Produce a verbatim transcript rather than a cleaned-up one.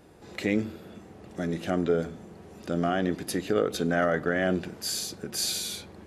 King, when you come to Domain in particular, it's a narrow ground. It's it's